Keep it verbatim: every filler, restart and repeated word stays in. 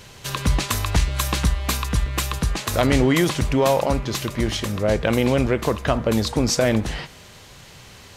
I mean, we used to do our own distribution, right? I mean, when record companies couldn't sign